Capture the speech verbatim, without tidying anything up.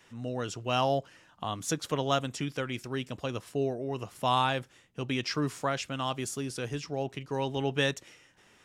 more as well. Um, six foot eleven, two thirty-three, can play the four or the five. He'll be a true freshman, obviously, so his role could grow a little bit.